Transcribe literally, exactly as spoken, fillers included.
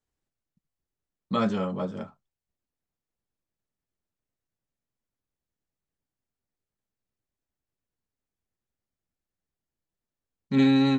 맞아, 맞아. 음,